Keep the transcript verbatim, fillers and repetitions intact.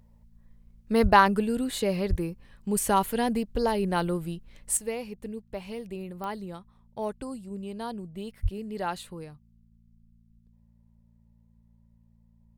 ਮੈਂ ਬੇਂਗਲੁਰੂ ਸ਼ਹਿਰ ਦੇ ਮੁਸਾਫਰਾਂ ਦੀ ਭਲਾਈ ਨਾਲੋਂ ਵੀ ਸਵੈ ਹਿੱਤ ਨੂੰ ਪਹਿਲ ਦੇਣ ਵਾਲੀਆਂ ਆਟੋ ਯੂਨੀਅਨਾਂ ਨੂੰ ਦੇਖ ਕੇ ਨਿਰਾਸ਼ ਹੋਇਆ।